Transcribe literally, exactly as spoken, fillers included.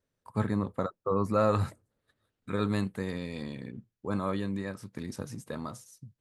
corriendo para todos lados. Realmente, bueno, hoy en día se utilizan sistemas